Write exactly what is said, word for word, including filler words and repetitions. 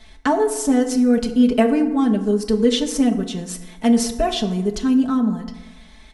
Alice says you are to eat every one of those delicious sandwiches, and especially the tiny omelette.